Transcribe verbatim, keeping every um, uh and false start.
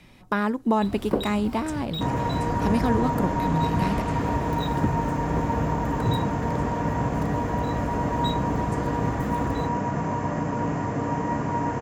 ปาลูกบอลไปไกลๆได้ทำให้เขารู้ว่ากรดทำอะไรได้